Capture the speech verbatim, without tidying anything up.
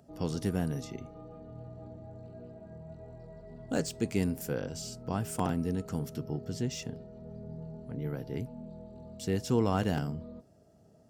positive energy. Let's begin first by finding a comfortable position. When you're ready, sit or lie down